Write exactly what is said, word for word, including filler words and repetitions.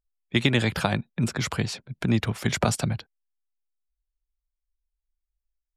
Wir gehen direkt rein ins Gespräch mit Benito. Viel Spaß damit.